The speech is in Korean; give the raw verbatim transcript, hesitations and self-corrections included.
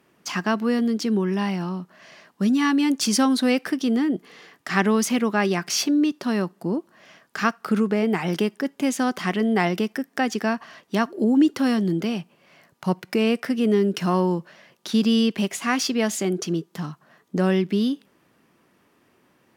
작아 보였는지 몰라요. 왜냐하면 지성소의 크기는 가로 세로가 약 십 미터였고 각 그룹의 날개 끝에서 다른 날개 끝까지가 약 오 미터였는데 법궤의 크기는 겨우 길이 백사십여 센티미터, 넓이